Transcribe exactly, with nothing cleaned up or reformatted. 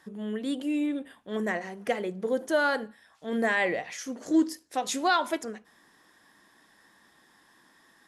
bons légumes, on a la galette bretonne, on a la choucroute. Enfin, tu vois, en fait, on a